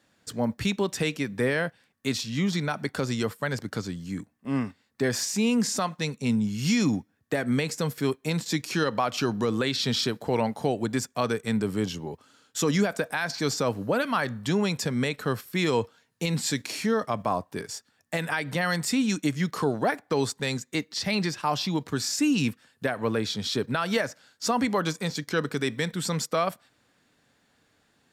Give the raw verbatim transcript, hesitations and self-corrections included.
When people take it there, it's usually not because of your friend, it's because of you. Mm. They're seeing something in you that makes them feel insecure about your relationship, quote unquote, with this other individual. So you have to ask yourself, what am I doing to make her feel insecure about this? And I guarantee you, if you correct those things, it changes how she will perceive that relationship. Now, yes, some people are just insecure because they've been through some stuff.